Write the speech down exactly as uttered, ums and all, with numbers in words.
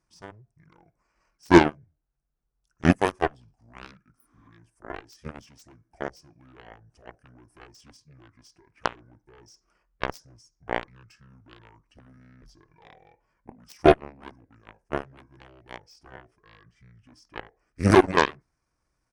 son, you know. So, A five five was a great experience for us. He was just, like, constantly um, talking with us, just, you know, just uh, chatting with us, asking us about YouTube and our activities and uh, what we struggle with, what we have fun with, and all that stuff. And he just, uh, he had,